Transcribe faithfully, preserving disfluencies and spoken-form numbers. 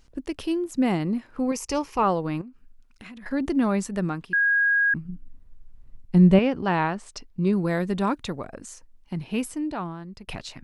But the king's men, who were still following, had heard the noise of the monkey, and they at last knew where the doctor was, and hastened on to catch him.